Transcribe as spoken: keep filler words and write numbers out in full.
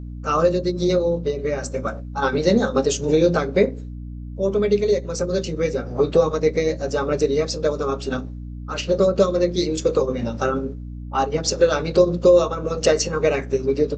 তাহলে যদি গিয়ে ও বের হয়ে আসতে পারে। আর আমি জানি আমাদের শরীরও থাকবে, অটোমেটিক্যালি এক মাসের মধ্যে ঠিক হয়ে যাবে। হয়তো আমাদেরকে যে আমরা যে রিহ্যাব সেন্টার কথা ভাবছিলাম, আর সেটা তো হয়তো আমাদেরকে ইউজ করতে হবে না, কারণ আর রিহ্যাব সেন্টার আমি তো তো আমার মন চাইছে না ওকে রাখতে, যদিও